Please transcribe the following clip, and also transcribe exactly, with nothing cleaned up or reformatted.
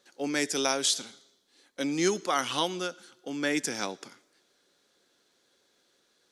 om mee te luisteren. Een nieuw paar handen om mee te helpen.